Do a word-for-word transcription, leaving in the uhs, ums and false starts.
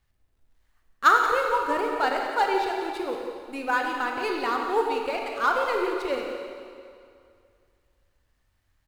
આખરે હું ઘરે પરત ફરી શકું છું. દિવાળી માટે લાંબુ વીકેન્ડ આવી રહ્યું છે.